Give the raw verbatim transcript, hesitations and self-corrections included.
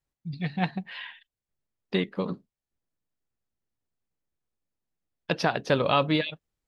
देखो। अच्छा चलो अभी आप